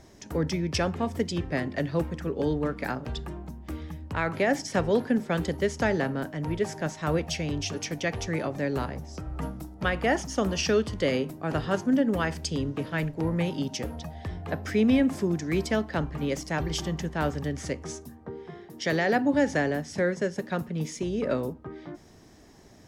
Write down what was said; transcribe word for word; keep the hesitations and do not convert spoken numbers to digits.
or do you jump off the deep end and hope it will all work out? Our guests have all confronted this dilemma, and we discuss how it changed the trajectory of their lives. My guests on the show today are the husband and wife team behind Gourmet Egypt, a premium food retail company established in two thousand six. Jalal Abu Ghazala serves as the company's C E O.